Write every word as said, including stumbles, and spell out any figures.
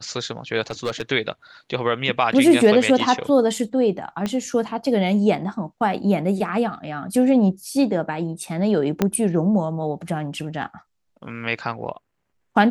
思是吗？觉得他做的是对的，就后边灭霸就应该毁不是觉得说灭地球。他做的是对的，而是说他这个人演的很坏，演的牙痒痒。就是你记得吧，以前的有一部剧《容嬷嬷》，我不知道你知不知道，嗯，没看过。